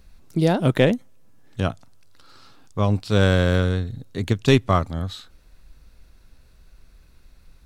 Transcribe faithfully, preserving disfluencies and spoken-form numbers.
Ja? Oké. Okay. Ja. Want uh, ik heb twee partners.